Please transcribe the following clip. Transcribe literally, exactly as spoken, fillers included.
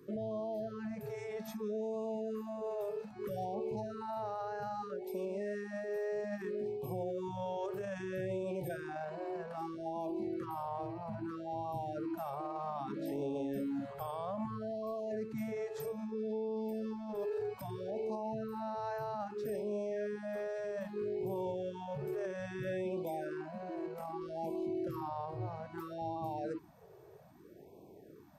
তোমার কিছু কথা আঁখিয়ে ভোরের বেলা তারার কাছে আমার কিছু কথা আছে ভোরের বেলা তারার